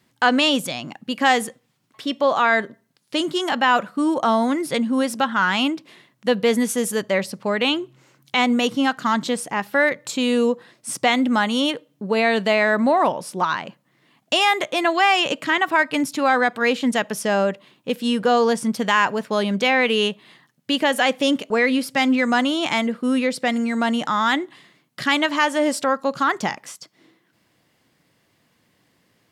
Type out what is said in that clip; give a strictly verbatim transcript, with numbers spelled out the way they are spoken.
amazing because people are thinking about who owns and who is behind the businesses that they're supporting and making a conscious effort to spend money where their morals lie. And in a way, it kind of harkens to our reparations episode, if you go listen to that with William Darity, because I think where you spend your money and who you're spending your money on kind of has a historical context.